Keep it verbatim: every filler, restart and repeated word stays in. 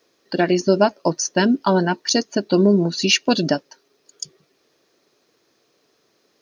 Neutralizovat octem, ale napřed se tomu musíš poddat.